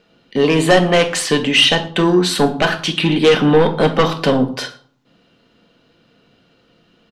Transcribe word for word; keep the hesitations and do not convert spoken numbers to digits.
Les annexes du château sont particulièrement importantes.